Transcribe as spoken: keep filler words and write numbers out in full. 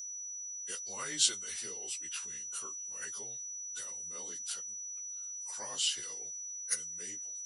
It lies in the hills between Kirkmichael, Dalmellington, Cross Hill and Maple.